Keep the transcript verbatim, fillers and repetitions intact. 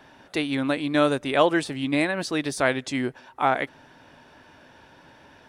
update you and let you know that the elders have unanimously decided to uh,